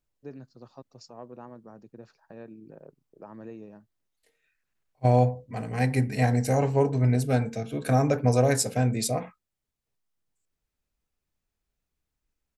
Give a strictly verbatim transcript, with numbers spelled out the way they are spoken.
إنك تتخطى صعاب العمل بعد كده في الحياة ال- العملية يعني. اه، ما انا معاك جدا. يعني تعرف برضو بالنسبة، انت بتقول كان عندك مزرعة سفان دي، صح؟